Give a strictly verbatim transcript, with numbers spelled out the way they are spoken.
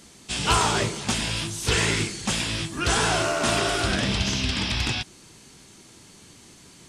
I see blood.